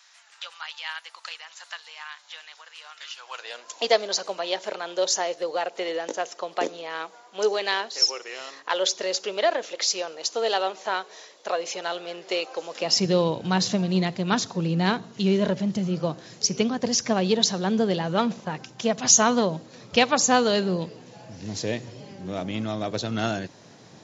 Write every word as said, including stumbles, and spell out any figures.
Jon Maia de Kokai Dantza taldea, Jon eguerdion. Eixo, eguerdion. Y también nos acompaña Fernando Sáez de Ugarte de Danzaz Compañía. Muy buenas. Eguerdion. A los tres, primera reflexión. Esto de la danza tradicionalmente como que ha sido más femenina que masculina y hoy de repente digo, si tengo a tres caballeros hablando de la danza, ¿qué ha pasado? ¿Qué ha pasado, Edu? No sé, a mí no me ha pasado nada.